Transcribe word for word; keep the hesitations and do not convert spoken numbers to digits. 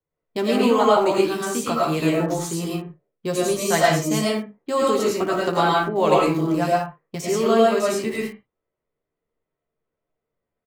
Ja minulla oli ihan sikakiire bussiin. Jos missaisin sen, joutuisin odottamaan puoli tuntia, ja silloin voisin yh...